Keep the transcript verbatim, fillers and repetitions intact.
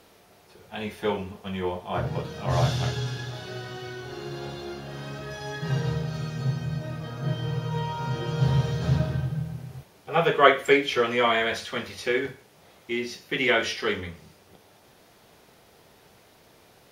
to any film on your iPod or iPhone. Another great feature on the I M S twenty-two is video streaming.